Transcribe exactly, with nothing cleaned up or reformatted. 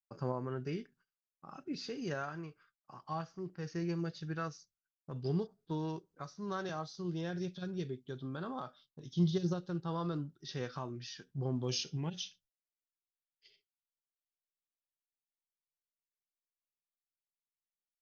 tamamını değil. Abi şey ya hani A- Arsenal P S G maçı biraz donuktu. Aslında hani Arsenal yener diye falan diye bekliyordum ben ama yani ikinci yarı zaten tamamen şeye kalmış bomboş maç.